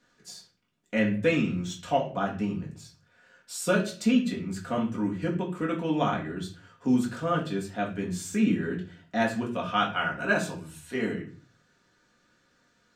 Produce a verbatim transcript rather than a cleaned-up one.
and things taught by demons. Such teachings come through hypocritical liars whose conscience have been seared as with a hot iron. Now that's a very,